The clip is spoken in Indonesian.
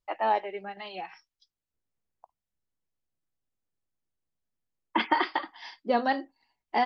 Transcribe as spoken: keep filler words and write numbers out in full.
Nggak tahu ada di mana ya. Zaman